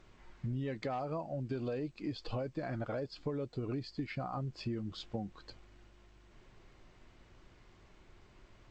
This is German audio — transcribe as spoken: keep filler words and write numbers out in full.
Niagara-on-the-Lake ist heute ein reizvoller touristischer Anziehungspunkt.